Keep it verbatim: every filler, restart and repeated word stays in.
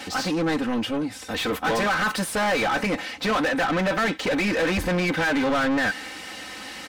I think you made the wrong choice. I should have gone. I do, I have to say. I think, do you know what, I mean, they're very cute. Are these, are these the new pair that you're wearing now?